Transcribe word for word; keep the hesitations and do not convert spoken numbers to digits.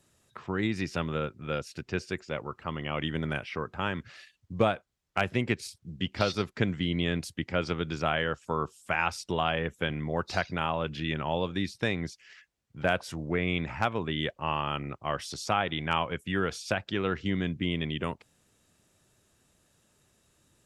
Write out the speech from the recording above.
crazy, some of the the statistics that were coming out even in that short time. But I think it's because of convenience, because of a desire for fast life and more technology and all of these things, that's weighing heavily on our society. Now, if you're a secular human being and you don't